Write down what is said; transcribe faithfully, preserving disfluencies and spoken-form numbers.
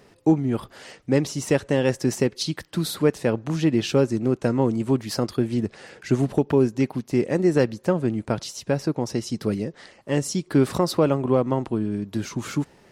au mur. Même si certains restent sceptiques, tous souhaitent faire bouger les choses et notamment au niveau du centre-ville. Je vous propose d'écouter un des habitants venus participer à ce conseil citoyen, ainsi que François Langlois, membre de Chouf Chouf.